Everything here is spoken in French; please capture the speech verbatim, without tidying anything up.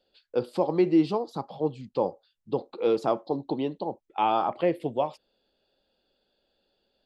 Heu, former des gens, ça prend du temps. Donc, heu, ça va prendre combien de temps? A après, il faut voir